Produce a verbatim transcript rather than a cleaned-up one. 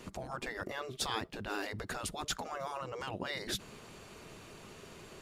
forward to your insight today, because what's going on in the Middle East